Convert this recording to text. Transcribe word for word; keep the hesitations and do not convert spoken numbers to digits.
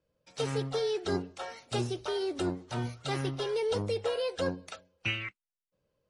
Часики идут, часики идут, часики минуты берегут.